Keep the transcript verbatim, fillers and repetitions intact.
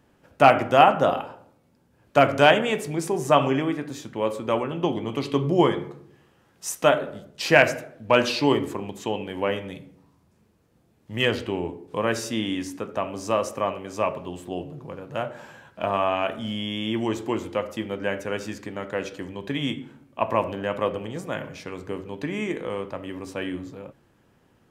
тогда да. Тогда имеет смысл замыливать эту ситуацию довольно долго. Но то, что Боинг часть большой информационной войны между Россией и там, за странами Запада, условно говоря, да, и его используют активно для антироссийской накачки внутри, оправданно или неоправданно мы не знаем, еще раз говорю, внутри там, Евросоюза.